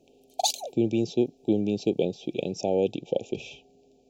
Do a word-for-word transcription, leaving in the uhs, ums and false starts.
Green Bean Soup, Green Bean Soup and Sweet and Sour Deep Fried Fish.